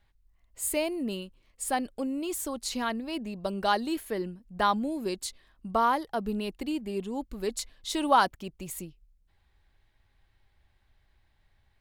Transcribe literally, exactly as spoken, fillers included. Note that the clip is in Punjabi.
ਸੇਨ ਨੇ ਸੰਨ ਉੱਨੀ ਸੌ ਛਿਆਨਵੇਂ ਦੀ ਬੰਗਾਲੀ ਫ਼ਿਲਮ ਦਾਮੂ ਵਿੱਚ ਬਾਲ ਅਭਿਨੇਤਰੀ ਦੇ ਰੂਪ ਵਿੱਚ ਸ਼ੁਰੂਆਤ ਕੀਤੀ ਸੀ।